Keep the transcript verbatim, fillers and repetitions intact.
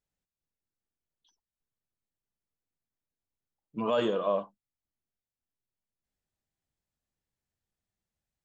مغير اه.